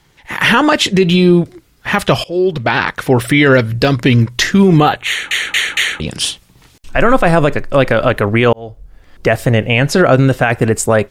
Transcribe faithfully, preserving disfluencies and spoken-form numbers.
How much did you have to hold back for fear of dumping too much? I don't know if I have like a like a like a real definite answer other than the fact that it's like